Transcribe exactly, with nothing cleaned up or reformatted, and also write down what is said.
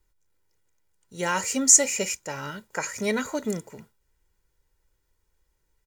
Jáchym se chechtá kachně na chodníku.